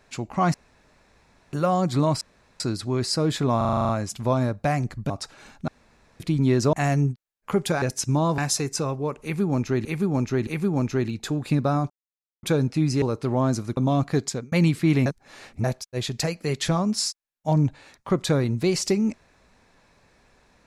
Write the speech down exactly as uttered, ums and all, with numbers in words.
crisis. Large losses were socialized via bank but fifteen years old, and crypto assets, marvel assets are what everyone's really, everyone's really, everyone's really talking about. Crypto enthusiasts at the rise of the market, many feeling that they should take their chance on crypto investing.